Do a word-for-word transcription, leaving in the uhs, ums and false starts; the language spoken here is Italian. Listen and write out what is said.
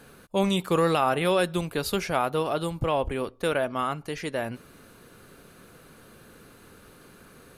Ogni corollario è dunque associato ad un proprio teorema antecedente.